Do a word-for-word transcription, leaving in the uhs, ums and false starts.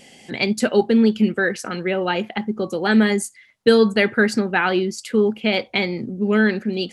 and to openly converse on real life ethical dilemmas, build their personal values toolkit, and learn from the